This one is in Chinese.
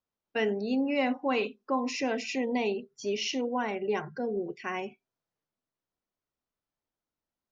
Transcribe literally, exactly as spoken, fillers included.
本音乐会共设室内及室外两个舞台。